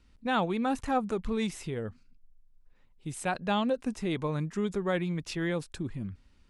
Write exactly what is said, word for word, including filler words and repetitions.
Now, we must have the police here. He sat down at the table and drew the writing materials to him.